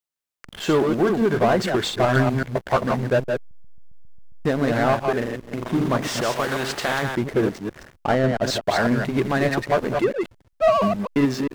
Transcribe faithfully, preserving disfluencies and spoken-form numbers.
So what would you advise for starting an apartment with that family? I often include myself under this tag because I am aspiring to get my next apartment. Um, is it